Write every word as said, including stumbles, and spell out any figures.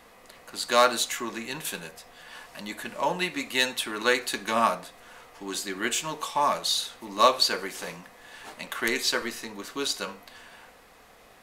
because God is truly infinite. And you can only begin to relate to God, who is the original cause, who loves everything and creates everything with wisdom,